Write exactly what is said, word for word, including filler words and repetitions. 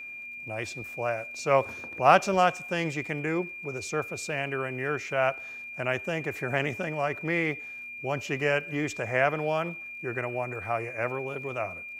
nice and flat. So lots and lots of things you can do with a surface sander in your shop. And I think if you're anything like me, once you get used to having one, you're going to wonder how you ever lived without it.